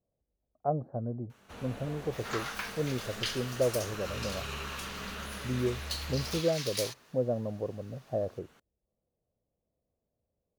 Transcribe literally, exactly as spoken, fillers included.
आं सानोदि नोंथांनि गथ'खौ उननि थाखोसिम दावगाहोजानाय नङा। बियो मोनसेबो आनजादाव मोजां नम्बर मोननो हायाखै।